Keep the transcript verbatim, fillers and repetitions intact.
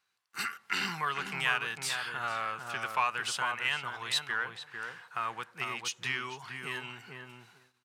We're looking at it uh, through the Father, Son, and the Holy Spirit, uh, what they each do in